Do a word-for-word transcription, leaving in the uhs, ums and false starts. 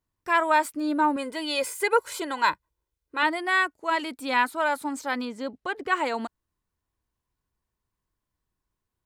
Car वाशनि मावमिनजों एसेबो खुसि नङा, मानोना क्वालिटिया सरासनस्रानि जोबोद गाहायावमोन!